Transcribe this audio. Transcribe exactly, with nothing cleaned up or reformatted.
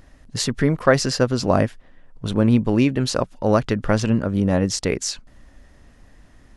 The supreme crisis of his life was when he believed himself elected President of the United States.